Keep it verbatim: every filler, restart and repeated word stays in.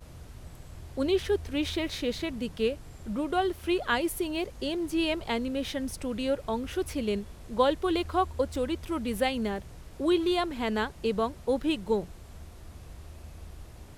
ঊনিশশো ত্রিশের শেষের দিকে, রুডল্ফ ফ্রি আইসিঙের এমজিএম অ্যানিমেশন স্টুডিওর অংশ ছিলেন গল্প লেখক ও চরিত্র ডিজাইনার উইলিয়াম হ্যানা এবং অভিজ্ঞ।